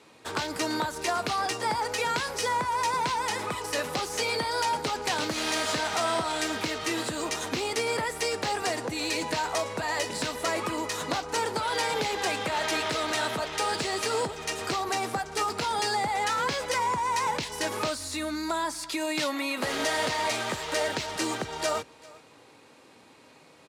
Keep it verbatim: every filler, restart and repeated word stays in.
Anche un maschio a volte piange, se fossi nella tua camicia o anche più giù, mi diresti pervertita o peggio fai tu, ma perdona i miei peccati come ha fatto Gesù, come hai fatto con le altre. Se fossi un maschio io mi venderei per tutto.